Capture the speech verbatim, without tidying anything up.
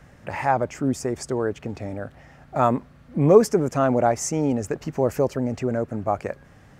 to have a true safe storage container. Um, most of the time what I've seen is that people are filtering into an open bucket.